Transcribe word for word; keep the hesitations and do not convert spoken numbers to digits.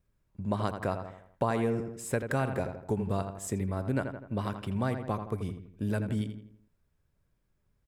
ꯃꯍꯥꯛꯀ ꯄꯥꯌꯜ ꯁꯔꯀꯥꯔꯒ ꯀꯨꯝꯕ ꯁꯤꯅꯦꯃꯥꯗꯨꯅ ꯃꯍꯥꯛꯀꯤ ꯃꯥꯏ ꯄꯥꯛꯄꯒꯤ ꯂꯝꯕꯤ